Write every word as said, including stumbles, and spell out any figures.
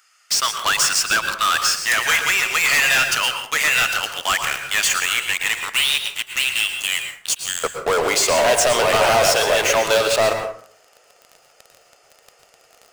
some places, so that was nice. Yeah, we we we headed out to we headed out to Opelika yesterday evening, and it was where we saw. Had some in my house and on the other side of